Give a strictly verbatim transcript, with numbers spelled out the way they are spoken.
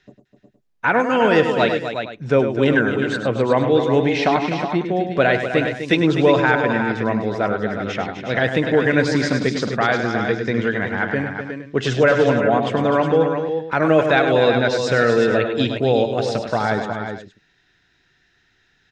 I don't know if like, like the winners of the Rumbles will be shocking to people, but I think things will happen in these Rumbles that are going to be shocking. Like I think we're going to see some big surprises and big things are going to happen, which is what everyone wants from the Rumble. I don't know if that will necessarily like equal a surprise.